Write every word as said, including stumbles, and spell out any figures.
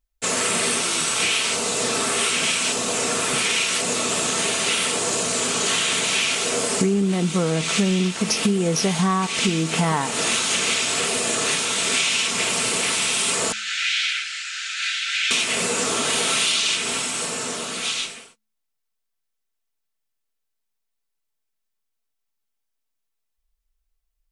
Remember, a clean kitty is a happy cat.